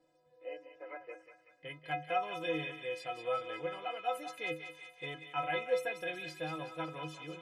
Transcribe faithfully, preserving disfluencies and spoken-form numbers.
Eh, muchas gracias. Encantados de, de saludarle. Bueno, la verdad es que eh, a raíz de esta entrevista, don Carlos, yo